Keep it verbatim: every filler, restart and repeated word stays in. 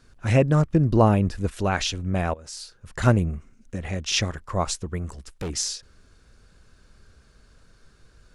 I had not been blind to the flash of malice, of cunning, that had shot across the wrinkled face.